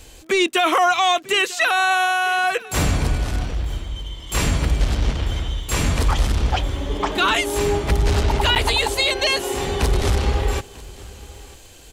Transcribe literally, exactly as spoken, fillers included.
Be to her audition! Guys? Guys, are you seeing this?